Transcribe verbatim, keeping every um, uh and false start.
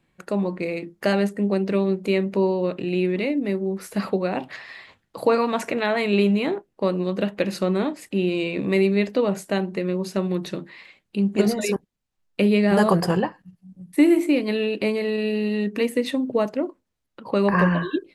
Como que cada vez que encuentro un tiempo libre me gusta jugar. Juego más que nada en línea con otras personas y me divierto bastante, me gusta mucho. Incluso ¿Tienes he he una llegado, consola? sí, sí, sí, en el, en el PlayStation cuatro juego por Ah, ahí.